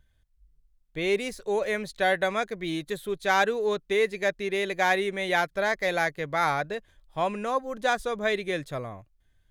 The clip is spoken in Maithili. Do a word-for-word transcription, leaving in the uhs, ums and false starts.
पेरिस ओ एम्स्टर्डमक बीच सुचारू ओ तेज गति रेलगाड़ीमे यात्रा कयलाक बाद हम नव ऊर्जासँ भरि गेल छलहुँ।